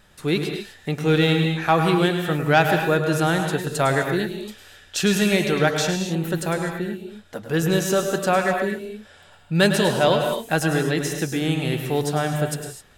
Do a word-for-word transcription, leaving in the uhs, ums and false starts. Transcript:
week, including how he went from graphic web design to photography, choosing a direction in photography, the business of photography, mental health as it relates to being a full-time photographer.